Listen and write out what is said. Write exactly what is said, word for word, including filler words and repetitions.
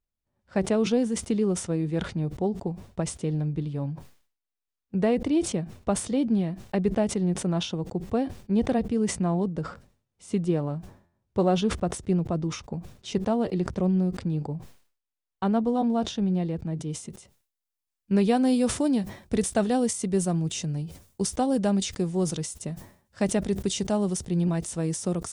Хотя уже и застелила свою верхнюю полку постельным бельем. Да и третья, последняя, обитательница нашего купе не торопилась на отдых, сидела, положив под спину подушку, читала электронную книгу. Она была младше меня лет на десять. Но я на ее фоне представлялась себе замученной, усталой дамочкой в возрасте, хотя предпочитала воспринимать свои сорок